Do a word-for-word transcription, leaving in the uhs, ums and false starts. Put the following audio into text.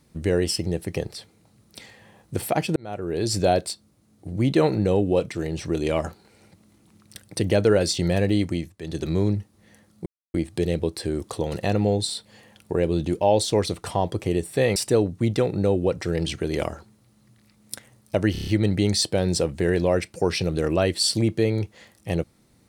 very significant. The fact of the matter is that we don't know what dreams really are. Together as humanity, we've been to the moon, we've been able to clone animals, we're able to do all sorts of complicated things. Still, we don't know what dreams really are. Every human being spends a very large portion of their life sleeping and